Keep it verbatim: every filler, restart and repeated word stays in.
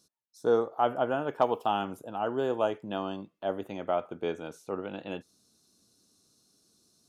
So I've I've done it a couple times, and I really like knowing everything about the business, sort of in a, in a